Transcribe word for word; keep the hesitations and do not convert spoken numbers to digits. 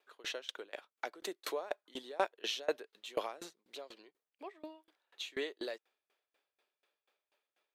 décrochage scolaire. À côté de toi, il y a Jade Duraz. Bienvenue. Bonjour. Tu es la